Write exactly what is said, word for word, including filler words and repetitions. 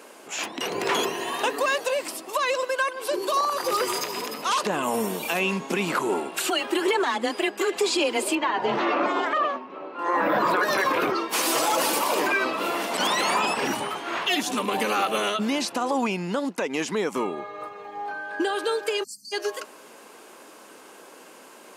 A Quantrix vai eliminar-nos a todos! Estão em perigo. Foi programada para proteger a cidade. Isto não me agrada. Neste Halloween não tenhas medo. Nós não temos medo de...